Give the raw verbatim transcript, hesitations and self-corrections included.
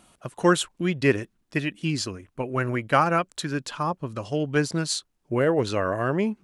Of course, we did it, did it easily, but when we got up to the top of the whole business, where was our army?